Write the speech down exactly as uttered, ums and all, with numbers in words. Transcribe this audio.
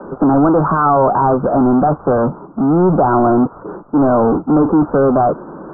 And I wonder how, as an investor, you balance, you know, making sure that